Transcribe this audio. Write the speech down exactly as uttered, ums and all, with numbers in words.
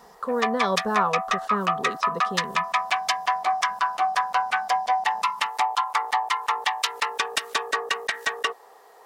Coronel bowed profoundly to the king.